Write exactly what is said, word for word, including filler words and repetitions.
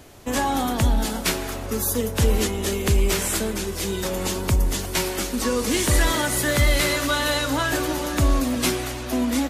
उसे तेरे संग जियो, जो भी सांसें मैं भरूं उन्हें